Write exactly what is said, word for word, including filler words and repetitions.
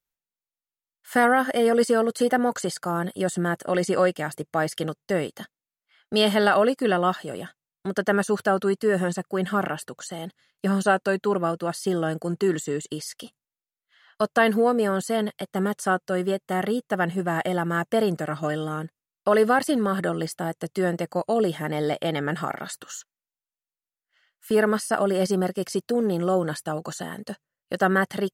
Farah ei olisi ollut siitä moksiskaan, jos Matt olisi oikeasti paiskinut töitä. Miehellä oli kyllä lahjoja, mutta tämä suhtautui työhönsä kuin harrastukseen, johon saattoi turvautua silloin, kun tylsyys iski. Ottaen huomioon sen, että Matt saattoi viettää riittävän hyvää elämää perintörahoillaan, oli varsin mahdollista, että työnteko oli hänelle enemmän harrastus. Firmassa oli esimerkiksi tunnin lounastaukosääntö, jota Matt rikko